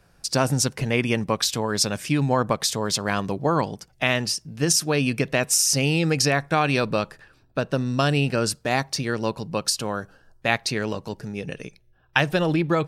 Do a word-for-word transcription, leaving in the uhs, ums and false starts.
dozens of Canadian bookstores and a few more bookstores around the world. And this way you get that same exact audiobook, but the money goes back to your local bookstore, back to your local community. I've been a Libro